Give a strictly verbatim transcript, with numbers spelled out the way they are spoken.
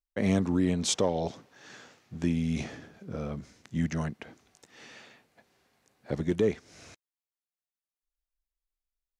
and reinstall the uh, U-joint. Have a good day.